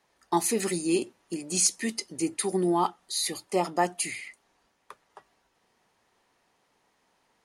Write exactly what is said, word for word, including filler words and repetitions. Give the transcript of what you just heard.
En février, il dispute des tournois sur terre battue.